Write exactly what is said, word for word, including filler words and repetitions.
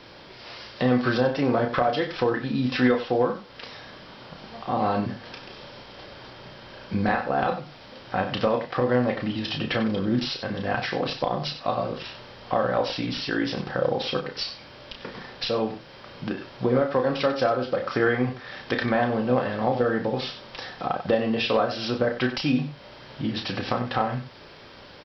am presenting my project for E E three oh four on MATLAB. I've developed a program that can be used to determine the roots and the natural response of R L C series and parallel circuits. So the way my program starts out is by clearing the command window and all variables, uh, then initializes a vector t used to define time,